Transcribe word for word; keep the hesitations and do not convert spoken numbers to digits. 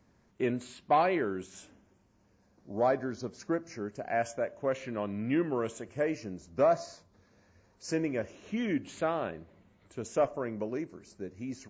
inspires writers of Scripture to ask that question on numerous occasions, thus sending a huge sign to suffering believers that He's